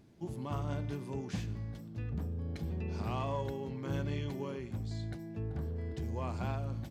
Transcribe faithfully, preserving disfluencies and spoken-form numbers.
Move my devotion, how many ways do I have